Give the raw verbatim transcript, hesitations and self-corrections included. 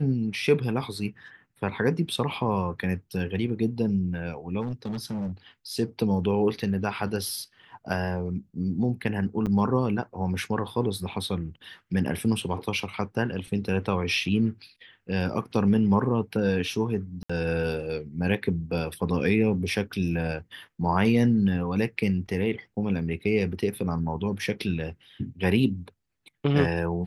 شبه لحظي. فالحاجات دي بصراحة كانت غريبة جدا. ولو انت مثلا سبت موضوع وقلت ان ده حدث آه، ممكن هنقول مرة، لا هو مش مرة خالص، ده حصل من ألفين وسبعتاشر حتى ل ألفين وتلاتة وعشرين آه، أكتر من مرة. ت- شوهد آه، مراكب فضائية بشكل آه، معين، آه، ولكن تلاقي الحكومة الأمريكية بتقفل على الموضوع بشكل غريب. مهم.